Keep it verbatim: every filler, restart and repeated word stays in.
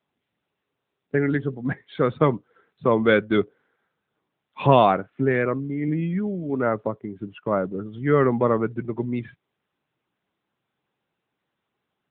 Tänk liksom på människor som, som vet du, har flera miljoner fucking subscribers. Så gör de bara vet du, något miss.